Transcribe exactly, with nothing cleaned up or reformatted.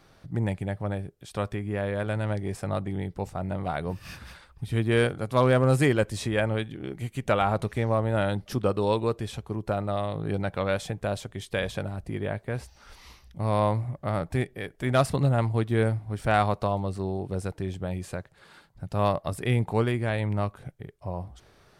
mindenkinek van egy stratégiája ellenem, egészen addig még pofán nem vágom. Úgyhogy tehát valójában az élet is ilyen, hogy kitalálhatok én valami nagyon csuda dolgot, és akkor utána jönnek a versenytársak, és teljesen átírják ezt. A, a, én azt mondanám, hogy, hogy felhatalmazó vezetésben hiszek. Tehát a, az én kollégáimnak, a